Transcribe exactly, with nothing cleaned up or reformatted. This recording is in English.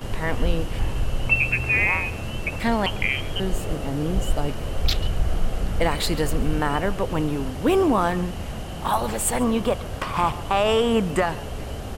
apparently kind of like and ends, like it actually doesn't matter, but when you win one, all of a sudden you get paid.